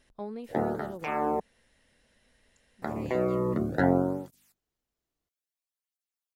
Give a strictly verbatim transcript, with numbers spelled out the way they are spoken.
Only for a little while.